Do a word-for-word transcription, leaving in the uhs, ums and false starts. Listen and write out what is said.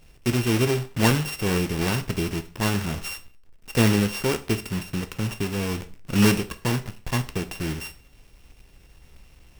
It is a little one-story, dilapidated farmhouse, standing a short distance from the country road amid a clump of poplar trees.